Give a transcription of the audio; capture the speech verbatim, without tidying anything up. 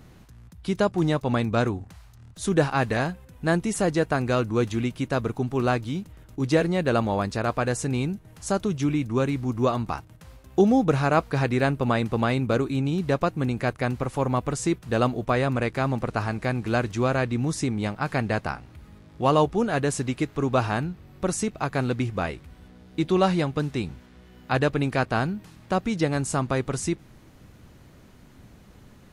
Kita punya pemain baru. Sudah ada, nanti saja tanggal dua Juli kita berkumpul lagi, ujarnya dalam wawancara pada Senin, satu Juli dua ribu dua puluh empat. Umu berharap kehadiran pemain-pemain baru ini dapat meningkatkan performa Persib dalam upaya mereka mempertahankan gelar juara di musim yang akan datang. Walaupun ada sedikit perubahan, Persib akan lebih baik. Itulah yang penting. Ada peningkatan, tapi jangan sampai Persib